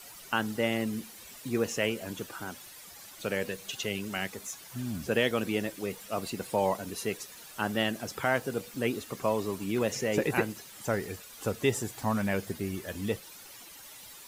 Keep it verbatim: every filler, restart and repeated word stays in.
and then U S A and Japan. So they're the cha-ching markets. Mm. So they're going to be in it with obviously the four and the six. And then as part of the latest proposal, the U S A so and... It, sorry, so this is turning out to be a lit...